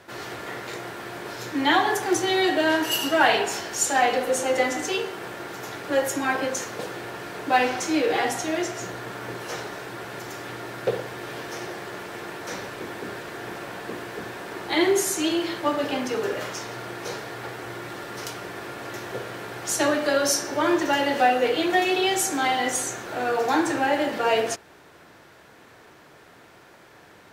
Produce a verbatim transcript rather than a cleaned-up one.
Now let's consider the right side of this identity. Let's mark it by two asterisks. And see what we can do with it. So it goes one divided by the in radius minus uh, one divided by two.